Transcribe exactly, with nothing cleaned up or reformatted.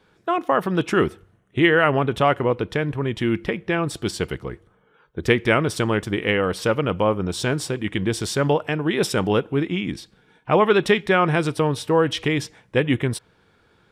Not far from the truth. Here, I want to talk about the ten twenty-two Takedown specifically. The Takedown is similar to the A R seven above in the sense that you can disassemble and reassemble it with ease. However, the Takedown has its own storage case that you can